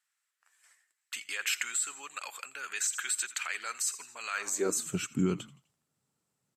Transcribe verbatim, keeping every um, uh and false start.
Die Erdstöße wurden auch an der Westküste Thailands und Malaysias verspürt.